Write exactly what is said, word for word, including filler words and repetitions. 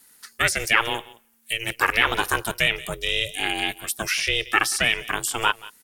Noi sentiamo e ne parliamo da tanto tempo di eh, questo sci per sempre, insomma,